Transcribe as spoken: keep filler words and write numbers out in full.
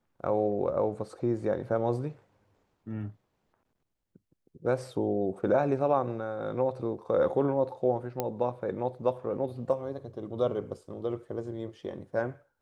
او او فاسكيز، يعني فاهم قصدي. امم. بس وفي الاهلي طبعا آه، نقط الق... كل نقط قوه، مفيش نقط ضعف. نقطه ضعف نقطه الضعف الوحيده كانت المدرب، بس المدرب كان لازم يمشي يعني، فاهم.